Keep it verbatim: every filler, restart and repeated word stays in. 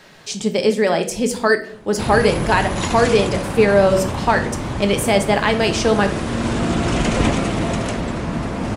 To the Israelites, his heart was hardened. God hardened Pharaoh's heart. And it says that I might show my